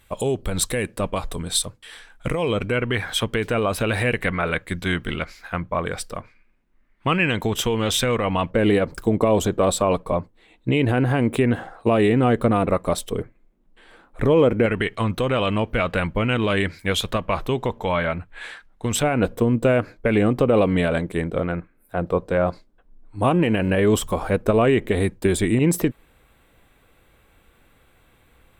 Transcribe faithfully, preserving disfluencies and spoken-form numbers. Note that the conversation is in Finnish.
Open Skate-tapahtumissa. Roller derby sopii tällaiselle herkemmällekin tyypille, hän paljastaa. Manninen kutsuu myös seuraamaan peliä, kun kausi taas alkaa. Niin hän hänkin lajiin aikanaan rakastui. Roller derby on todella nopeatempoinen laji, jossa tapahtuu koko ajan. Kun säännöt tuntee, peli on todella mielenkiintoinen, hän toteaa. Manninen ei usko, että laji kehittyisi instituutioon.